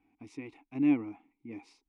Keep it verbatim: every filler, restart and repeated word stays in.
I said, "An error, yes.